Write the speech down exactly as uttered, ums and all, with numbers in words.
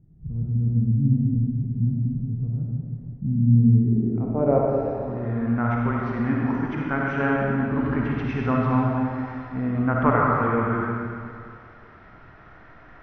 Aparat nasz policyjny uchwycił także grupkę dzieci siedzącą na torach kolejowych